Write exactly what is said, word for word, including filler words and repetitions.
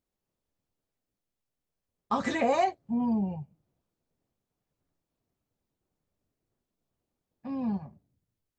아, 그래? 음, 음.